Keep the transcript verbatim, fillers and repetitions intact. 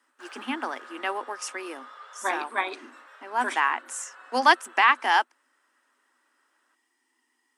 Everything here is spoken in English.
you can handle it. You know what works for you. So, right, right. I love for that. Sure. Well, let's back up.